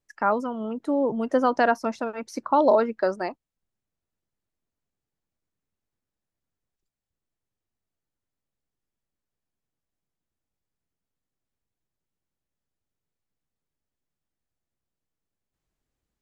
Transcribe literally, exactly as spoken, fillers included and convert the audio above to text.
causam muito, muitas alterações também psicológicas, né?